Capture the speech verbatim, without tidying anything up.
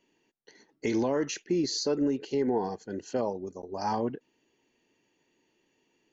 A large piece suddenly came off and fell with a loud